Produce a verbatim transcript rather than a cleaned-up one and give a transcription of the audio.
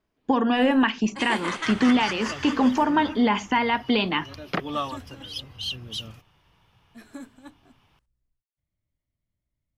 por nueve magistrados titulares que conforman la sala plena.